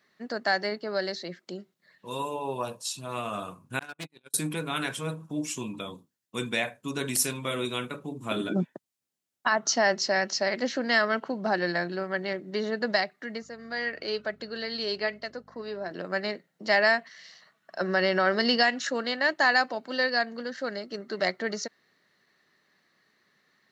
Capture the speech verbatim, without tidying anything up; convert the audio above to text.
তো তাদেরকে বলে সুইফটি। ও আচ্ছা, হ্যাঁ আমি টেলর সুইফটের গান একসময় খুব শুনতাম। ওই ব্যাক টু দ্য ডিসেম্বর ওই গানটা খুব ভালো লাগে। আচ্ছা আচ্ছা আচ্ছা, এটা শুনে আমার খুব ভালো লাগলো, মানে বিশেষত ব্যাক টু ডিসেম্বর এই পার্টিকুলারলি এই গানটা তো খুবই ভালো। মানে যারা আহ, মানে নর্মালি গান শোনে না তারা পপুলার গানগুলো শোনে, কিন্তু ব্যাক টু ডিসেম্বর